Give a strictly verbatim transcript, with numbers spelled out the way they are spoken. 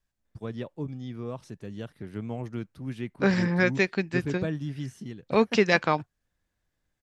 On pourrait dire omnivore, c'est-à-dire que je mange de tout, j'écoute de tout, T'écoutes je de fais tout. pas le difficile. Ok, d'accord.